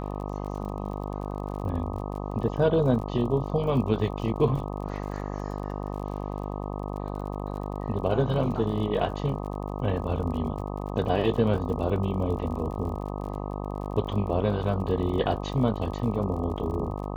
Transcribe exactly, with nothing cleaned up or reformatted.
네. 근데 살은 안 찌고 속만 무대끼고 근데 마른 비만인가? 사람들이 아침 네, 마른 비만. 그러니까 나이 들면서 이제 마른 비만이 된 거고 보통 마른 사람들이 아침만 잘 챙겨 먹어도